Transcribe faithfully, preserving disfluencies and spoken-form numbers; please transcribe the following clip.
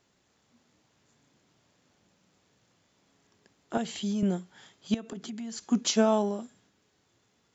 афина я по тебе скучала